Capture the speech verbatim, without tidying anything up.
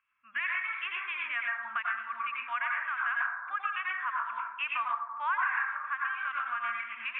British east India company কর্তৃক পরাধীনতা, উপনিবেশ স্থাপন এবং কর আরোপ স্থানীয় জনগণের থেকে